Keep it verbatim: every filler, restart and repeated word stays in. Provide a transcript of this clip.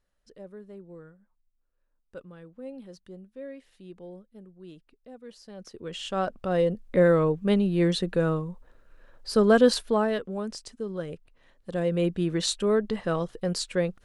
as ever they were, but my wing has been very feeble and weak ever since it was shot by an arrow many years ago. So let us fly at once to the lake, that I may be restored to health and strength